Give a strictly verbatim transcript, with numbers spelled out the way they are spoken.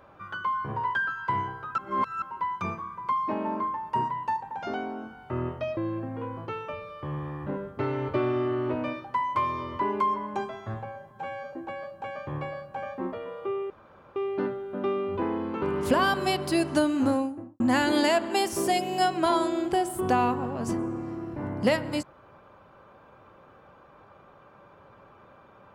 Fly me to the moon and let me sing among the stars. Let me